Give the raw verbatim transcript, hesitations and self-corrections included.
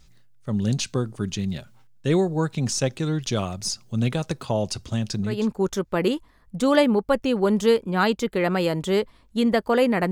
from Lynchburg, Virginia. They were working secular jobs when they got the call to plant a new... கூற்றுப்படி ஜூலை முப்பத்தி ஒன்று ஞாயிற்றுக்கிழமையன்று இந்த கொலை நடந்தது.